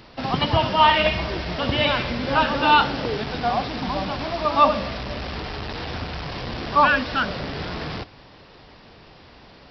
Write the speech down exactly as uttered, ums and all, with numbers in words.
Anders opvaring. Zo dik. Ga Oh. Oh.